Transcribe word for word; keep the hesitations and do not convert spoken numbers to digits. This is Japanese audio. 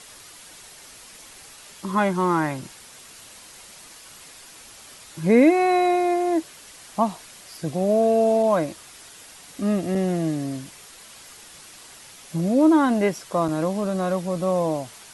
はいはい。へえ。あ、すごーい。うんうん。そうなんですか。なるほどなるほど。